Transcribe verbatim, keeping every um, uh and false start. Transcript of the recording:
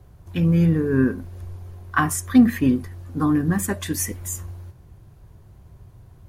est né le à Springfield, dans le Massachusetts.